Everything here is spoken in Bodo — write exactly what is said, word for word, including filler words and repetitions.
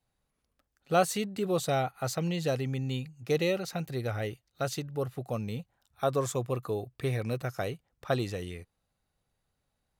लाचित दिवसआ आसामनि जारिमिननि गेदेर सान्थ्रि गाहाय लाचित बरफुकननि आदर्शफोरखौ फेहेरनो थाखाय फालि जायो।